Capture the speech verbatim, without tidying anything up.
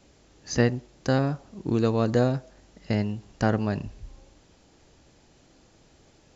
Santha Uyyalawada and Tharman